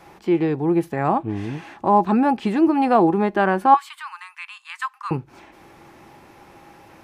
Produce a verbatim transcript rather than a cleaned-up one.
지를 모르겠어요. 음. 어, 반면 기준금리가 오름에 따라서 시중은행들이 예적금